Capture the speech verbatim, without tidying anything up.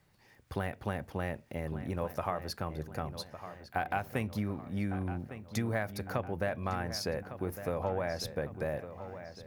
plant, plant, plant, and plant, you know, plant, if the harvest comes, it comes. I, I think you you do have to couple that mindset with the whole aspect that